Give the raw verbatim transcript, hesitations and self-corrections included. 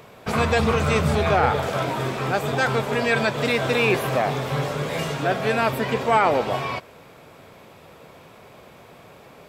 Нужно догрузить сюда. На судах вот примерно три триста на двенадцати палубах.